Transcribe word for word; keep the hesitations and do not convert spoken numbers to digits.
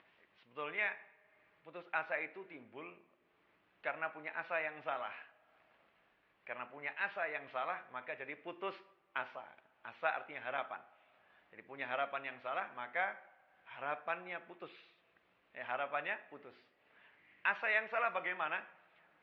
Sebetulnya putus asa itu timbul karena punya asa yang salah. Karena punya asa yang salah, maka jadi putus asa. Asa artinya harapan. Jadi punya harapan yang salah, maka harapannya putus. Eh, harapannya putus. Asa yang salah bagaimana?